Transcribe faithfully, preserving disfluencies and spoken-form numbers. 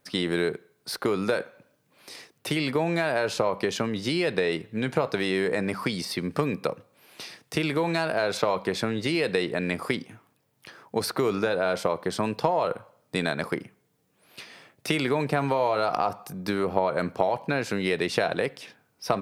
skriver du skulder. Tillgångar är saker som ger dig, nu pratar vi ju energisynpunkt då. Tillgångar är saker som ger dig energi. Och skulder är saker som tar din energi. Tillgång kan vara att du har en partner som ger dig kärlek.